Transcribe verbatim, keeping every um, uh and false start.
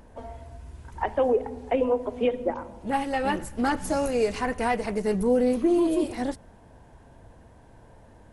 اسوي اي موقف يرجع. لا لا ما ما تسوي الحركه هذه حقت البوري بي، عرفت؟